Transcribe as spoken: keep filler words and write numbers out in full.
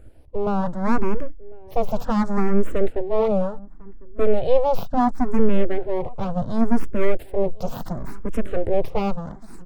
Lord dreaded, says the traveler in central Borneo, then the evil spirits of the neighborhood are the evil spirits from a distance which accompany travelers.